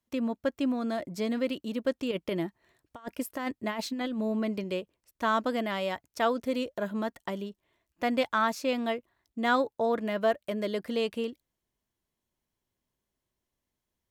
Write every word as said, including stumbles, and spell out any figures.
തൊള്ളായിരത്തിമുപ്പത്തിമൂന്ന് ജനുവരി ഇരുപത്തിഎട്ടിന് Pakistan national മൂവ്മെന്റിന്റെ സ്ഥാപകനായ ചൗധരി റഹ്മത്ത് അലി തന്റെ ആശയങ്ങൾ നൗ ഓർ നെവർ എന്ന ലഘുലേഖയിൽ